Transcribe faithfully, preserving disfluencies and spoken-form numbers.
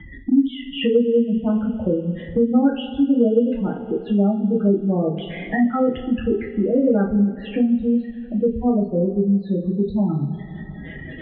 Shouldering a Falcon Queen, they marched through the rolling heights that surrounded the great lodge, and out betwixt the overlapping extremities of the palisade within circle of the town.